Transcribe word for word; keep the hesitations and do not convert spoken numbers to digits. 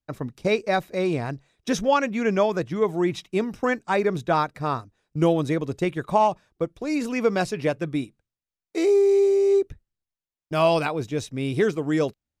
from K F A N. Just wanted you to know that you have reached imprint items dot com. No one's able to take your call, but please leave a message at the beep. Beep. No, that was just me. Here's the real